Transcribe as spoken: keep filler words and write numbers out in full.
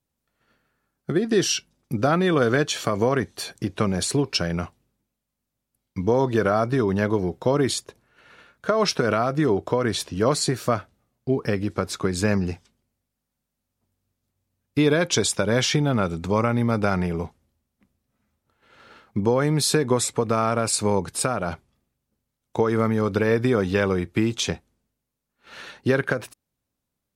Vidiš, Danilo je već favorit i to ne slučajno. Bog je radio u njegovu korist, kao što je radio u korist Josifa u egipatskoj zemlji. I reče starešina nad dvoranima Danilu: Bojim se gospodara svog cara, koji vam je odredio jelo i piće, jer kad